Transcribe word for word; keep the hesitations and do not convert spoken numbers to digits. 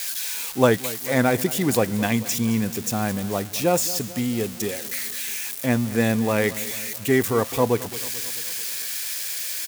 Like, and I think he was like nineteen at the time, and like just to be a dick, and then like gave her a public